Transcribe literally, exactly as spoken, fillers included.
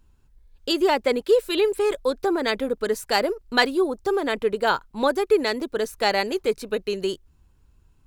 ఇది అతనికి ఫిలింఫేర్ ఉత్తమ నటుడు పురస్కారం మరియు ఉత్తమ నటుడిగా మొదటి నంది పురస్కారాన్ని తెచ్చిపెట్టింది.